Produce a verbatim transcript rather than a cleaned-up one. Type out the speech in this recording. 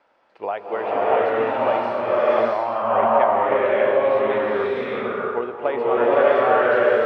Like where some place to place your arm or a camera or the place on her chest.